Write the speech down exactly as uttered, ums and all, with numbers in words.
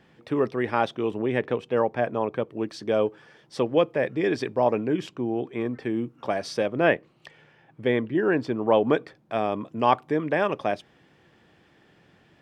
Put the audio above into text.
two or three high schools, and we had Coach Daryl Patton on a couple weeks ago. So what that did is it brought a new school into Class seven A. Van Buren's enrollment um, knocked them down a class.